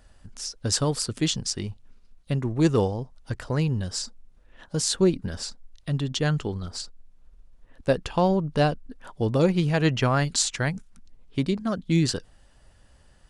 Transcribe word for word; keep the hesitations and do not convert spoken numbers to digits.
a self-sufficiency, and withal a cleanness, a sweetness, and a gentleness, that told that although he had a giant's strength, he did not use it.